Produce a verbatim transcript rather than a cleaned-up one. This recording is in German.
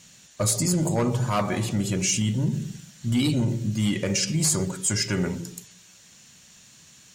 Aus diesem Grund habe ich mich entschieden, gegen die Entschließung zu stimmen.